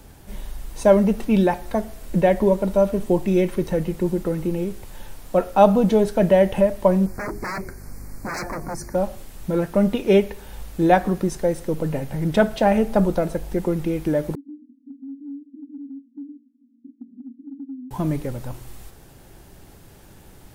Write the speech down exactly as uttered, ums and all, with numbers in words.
तिहत्तर लाख का डेट हुआ करता, फिर अड़तालीस, फिर बत्तीस, फिर अट्ठाईस, और अब जो इसका डेट है पॉइंट एट लाख रुपीज़ का, मतलब अट्ठाईस लाख रुपीज़ का इसके ऊपर डेट है। जब चाहे तब उतार सकते हैं अट्ठाईस लाख रुपये। हमें क्या पता।